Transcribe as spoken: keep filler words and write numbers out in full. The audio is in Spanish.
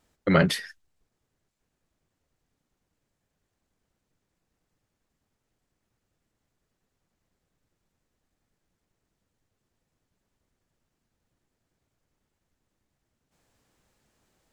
No manches.